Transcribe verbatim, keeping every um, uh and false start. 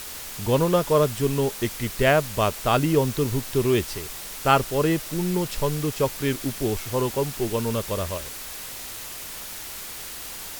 গণনা করার জন্য একটি ট্যাব বা তালি অন্তর্ভুক্ত রয়েছে, তারপরে পূর্ণ ছন্দ চক্রের উপ স্বরকম্প গণনা করা হয়।